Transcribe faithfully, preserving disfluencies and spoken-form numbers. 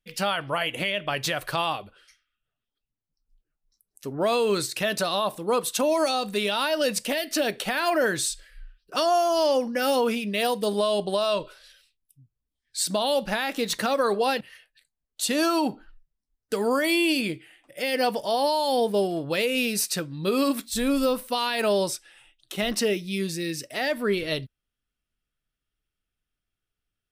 Big time right hand by Jeff Cobb. Throws Kenta off the ropes. Tour of the Islands. Kenta counters. Oh, no. He nailed the low blow. Small package cover. One, two, three. And of all the ways to move to the finals, Kenta uses every